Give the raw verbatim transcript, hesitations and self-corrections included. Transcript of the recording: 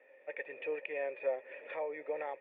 like it in Turkey, and uh, how you gonna